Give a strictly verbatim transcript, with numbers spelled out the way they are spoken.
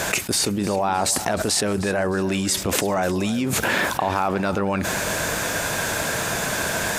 This will be the last episode that I release before I leave. I'll have another one